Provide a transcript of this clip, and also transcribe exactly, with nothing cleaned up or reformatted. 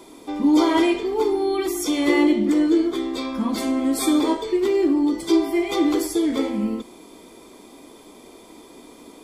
Pour aller où le ciel est bleu, quand on ne saura plus où trouver le soleil.